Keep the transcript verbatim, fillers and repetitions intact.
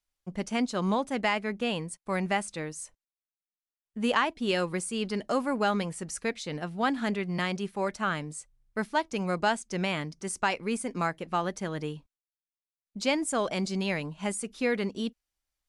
Potential multi-bagger gains for investors. The I P O received an overwhelming subscription of one hundred ninety-four times, reflecting robust demand despite recent market volatility. Gensol Engineering has secured an E